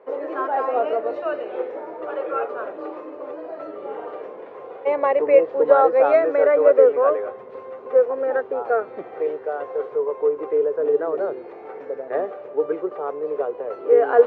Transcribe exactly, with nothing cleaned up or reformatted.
हमारी पेट पूजा हो गई है। मेरा ये देखो देखो मेरा टीका तिल का सरसों का कोई भी तेल ऐसा लेना हो ना है वो बिल्कुल सामने निकालता है।